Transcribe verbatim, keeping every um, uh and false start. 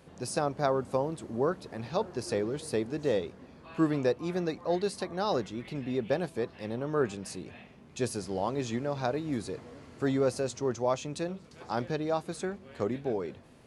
The sound-powered phones worked and helped the sailors save the day, proving that even the oldest technology can be a benefit in an emergency, just as long as you know how to use it. For U S S George Washington, I'm Petty Officer Cody Boyd.